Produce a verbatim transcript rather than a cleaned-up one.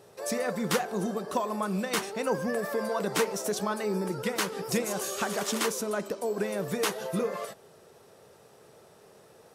To every rapper who been calling my name, ain't no room for more debates, that's my name in the game. Damn, I got you missing like the old Anvil. Look.